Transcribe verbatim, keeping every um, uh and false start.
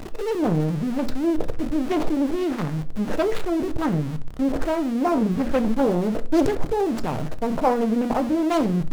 In a moment he had reached the position he had, and so slowed upon him, in so many different words, he just told himself by calling him an ugly name,